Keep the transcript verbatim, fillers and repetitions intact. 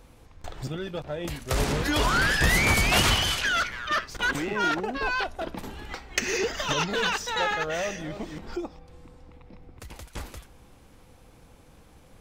He's literally behind you, bro. The man's stuck around you.